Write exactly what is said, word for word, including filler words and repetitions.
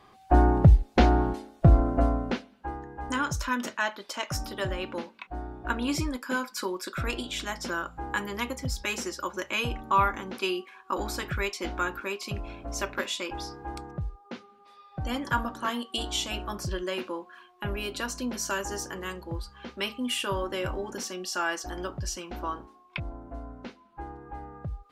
Now it's time to add the text to the label. I'm using the curve tool to create each letter, and the negative spaces of the A, R and D are also created by creating separate shapes. Then I'm applying each shape onto the label and readjusting the sizes and angles, making sure they are all the same size and look the same font.